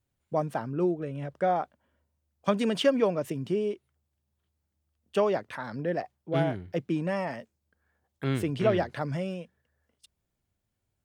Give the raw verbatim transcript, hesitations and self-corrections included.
บอลสามลูกอะไรเงี้ยครับก็ความจริงมันเชื่อมโยงกับสิ่งที่โจอยากถามด้วยแหละว่าไอ้ปีหน้าสิ่งที่เราอยากทำให้